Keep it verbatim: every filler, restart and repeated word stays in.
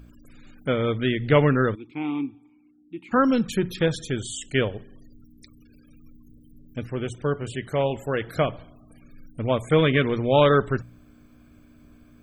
uh, the governor of the town, determined to test his skill. And for this purpose he called for a cup, and while filling it with water,